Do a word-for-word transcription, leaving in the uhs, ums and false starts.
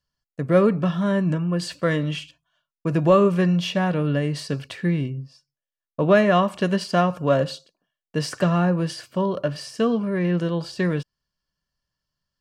The road behind them was fringed with a woven shadow lace of trees. Away off to the southwest, the sky was full of silvery little cirrus.